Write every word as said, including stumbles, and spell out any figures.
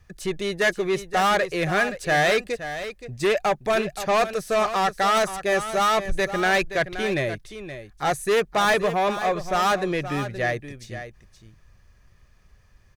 क्षितिजक विस्तार एहन छैक जे अपन छत सँ आकाश के साफ देखनाइ कठिन अछि, आ से पाबि हम अवसाद में डूबि जाइत छी।